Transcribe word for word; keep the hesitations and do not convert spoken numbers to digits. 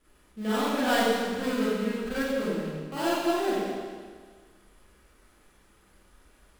Not that I disapprove of you personally, but of others.